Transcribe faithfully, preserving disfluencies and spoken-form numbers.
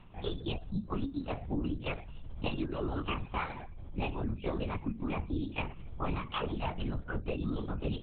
política, política pública, así como hasta la evolución de la cultura cívica o la calidad de los procedimientos de